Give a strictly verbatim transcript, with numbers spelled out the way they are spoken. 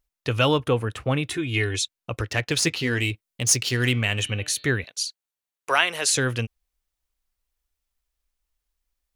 developed over twenty-two years of protective security and security management experience. Brian has served in